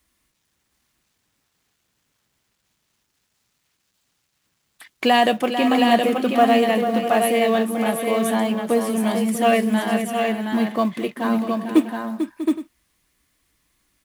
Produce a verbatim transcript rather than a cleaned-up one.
Claro, porque imagínate tú para ir a algún paseo o alguna cosa y pues uno sin saber nada, es muy complicado.